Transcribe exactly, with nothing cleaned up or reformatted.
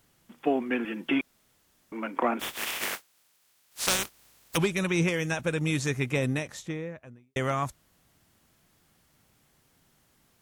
four million government grants this year. So, are we going to be hearing that bit of music again next year and the year after?